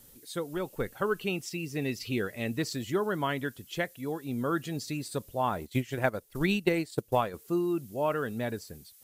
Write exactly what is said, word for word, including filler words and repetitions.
So real quick, hurricane season is here, and this is your reminder to check your emergency supplies. You should have a three-day supply of food, water, and medicines.